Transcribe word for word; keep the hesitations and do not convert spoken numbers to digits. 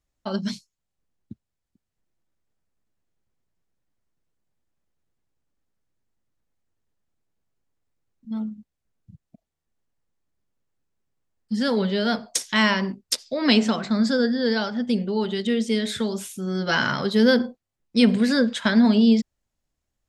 好的吧？嗯，可是我觉得，哎呀，欧美小城市的日料，它顶多我觉得就是些寿司吧，我觉得也不是传统意义。